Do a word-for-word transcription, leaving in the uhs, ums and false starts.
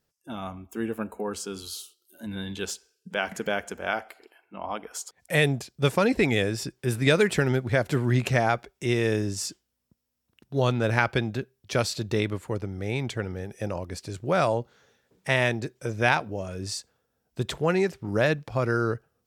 um, three different courses, and then just back to back to back in August. And the funny thing is, is the other tournament we have to recap is one that happened just a day before the main tournament in August as well. And that was the twentieth Red Putter